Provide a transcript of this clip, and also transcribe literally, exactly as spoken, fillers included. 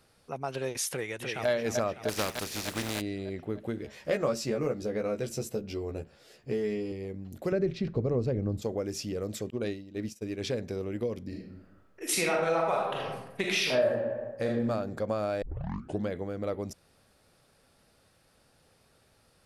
la madre strega, diciamo. Eh, esatto, esatto, sì, sì, quindi que- que- eh no, sì, allora mi sa che era la terza stagione. E, quella del circo però lo sai che non so quale sia, non so, tu l'hai, l'hai vista di recente, te lo ricordi? Sì, era quella quattro, Fiction. Eh, eh, mi manca, ma è... com'è, come me la consigli?